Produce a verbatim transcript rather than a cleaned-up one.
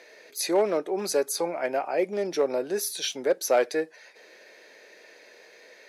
Konzeption und Umsetzung einer eigenen journalistischen Webseite